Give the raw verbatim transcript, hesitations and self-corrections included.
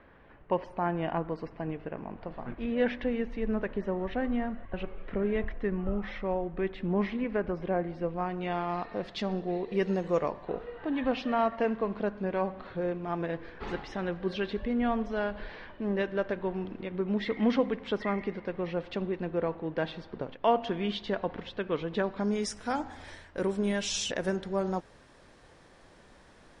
powstanie albo zostanie wyremontowane. I jeszcze jest jedno takie założenie, że projekty muszą być możliwe do zrealizowania w ciągu jednego roku, ponieważ na ten konkretny rok mamy zapisane w budżecie pieniądze, dlatego jakby musi, muszą być przesłanki do tego, że w ciągu jednego roku da się zbudować. Oczywiście oprócz tego, że działka miejska, również ewentualna